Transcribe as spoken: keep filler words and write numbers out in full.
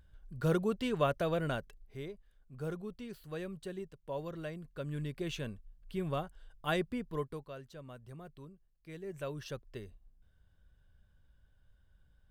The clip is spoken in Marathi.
घरगुती वातावरणात हे घरगुती स्वयंचलित पॉवरलाइन कम्युनिकेशन किंवा आयपी प्रोटोकॉलच्या माध्यमातून केले जाऊ शकते.